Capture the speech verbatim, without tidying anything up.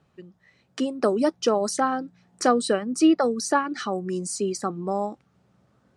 見到一座山，就想知道山後面是什麼